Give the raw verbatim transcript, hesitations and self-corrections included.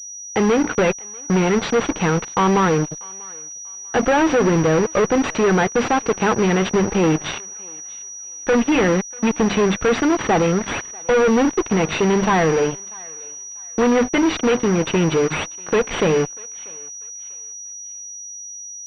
and then click Manage this account online. A browser window opens to your Microsoft account management page. From here, you can change personal settings or remove the connection entirely. When you're finished making your changes, click Save.